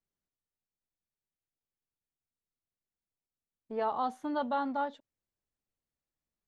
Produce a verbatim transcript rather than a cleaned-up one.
Ya aslında ben daha çok